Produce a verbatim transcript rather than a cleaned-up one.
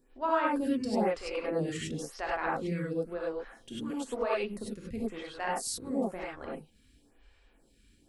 Why couldn't I have taken a notion to step out here with Will to watch the way he took the pictures of that squirrel family?